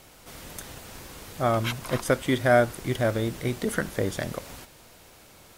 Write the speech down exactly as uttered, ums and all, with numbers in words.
Um, except you'd have you'd have a, a different phase angle.